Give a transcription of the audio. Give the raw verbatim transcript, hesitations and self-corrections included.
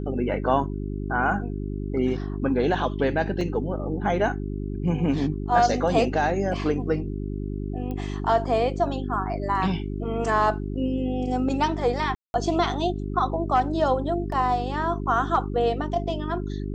hơn để dạy con đó. Thì mình nghĩ là học về marketing cũng hay đó. Nó ờ, sẽ có thế... những cái bling bling. Ờ, thế cho mình hỏi là uh, mình đang thấy là ở trên mạng ấy họ cũng có nhiều những cái khóa học về marketing lắm.